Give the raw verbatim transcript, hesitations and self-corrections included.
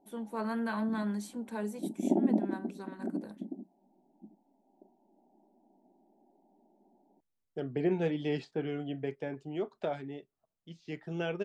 olsun falan da onunla anlaşayım tarzı hiç düşünmedim ben bu zamana kadar. Yani benim de hani ile eşit arıyorum gibi beklentim yok da hani hiç yakınlarda